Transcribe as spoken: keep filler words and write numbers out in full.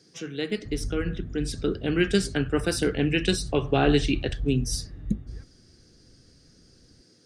Doctor Leggett is currently Principal Emeritus and Professor Emeritus of Biology at Queen's.